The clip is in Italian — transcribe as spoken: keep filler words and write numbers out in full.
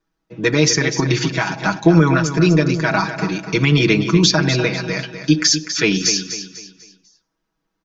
Deve essere codificata come una stringa di caratteri e venire inclusa nell'header X-Face.